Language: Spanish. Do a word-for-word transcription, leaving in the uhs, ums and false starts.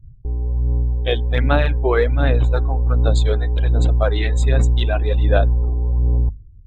El tema del poema es la confrontación entre las apariencias y la realidad.